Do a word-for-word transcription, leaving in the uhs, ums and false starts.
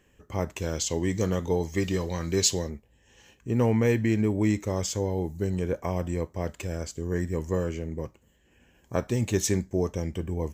podcast. So we're gonna go video on this one. You know, maybe in the week or so I will bring you the audio podcast, the radio version, but I think it's important to do a